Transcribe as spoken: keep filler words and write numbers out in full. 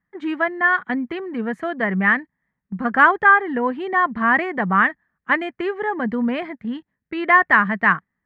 જીવનના અંતિમ દિવસો દરમિયાન ભગાવતાર લોહીના ભારે દબાણ અને તીવ્ર મધુમેહથી પીડાતા હતા.